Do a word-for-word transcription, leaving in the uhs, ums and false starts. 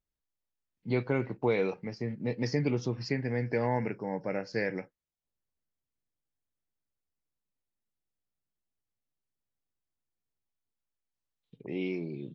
Yo creo que puedo, me, sien- me, me siento lo suficientemente hombre como para hacerlo. Y